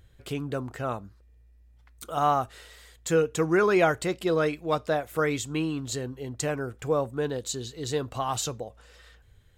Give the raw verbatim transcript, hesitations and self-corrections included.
kingdom come. Uh, to to really articulate what that phrase means in, in ten or twelve minutes is, is impossible.